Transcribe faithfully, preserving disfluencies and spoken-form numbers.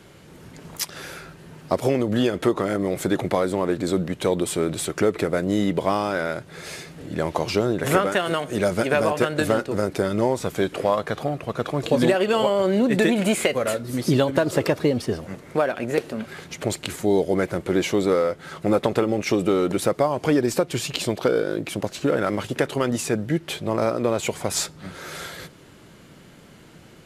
Après, on oublie un peu quand même, on fait des comparaisons avec les autres buteurs de ce, de ce club, Cavani, Ibra, euh, il est encore jeune. Il a vingt et un ans, il, a vingt, il va avoir vingt-deux bientôt. vingt et un ans, ça fait trois quatre ans, trois quatre ans qu'il est. Il est arrivé en août deux mille dix-sept. Voilà, il entame sa quatrième saison. Voilà, exactement. Je pense qu'il faut remettre un peu les choses, euh, on attend tellement de choses de, de sa part. Après, il y a des stats aussi qui sont, très, qui sont particulières, il a marqué quatre-vingt-dix-sept buts dans la, dans la surface.